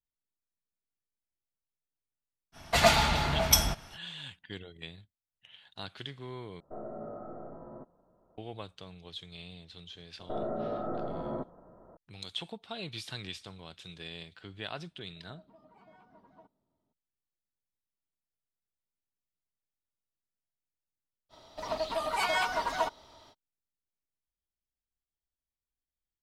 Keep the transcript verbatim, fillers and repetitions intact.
그러게. 아, 그리고 먹어봤던 거 중에 전주에서 그 뭔가 초코파이 비슷한 게 있었던 것 같은데 그게 아직도 있나?